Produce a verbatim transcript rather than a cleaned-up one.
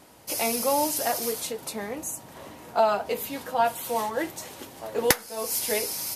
angles at which it turns. Uh, if you clap forward, it will go straight.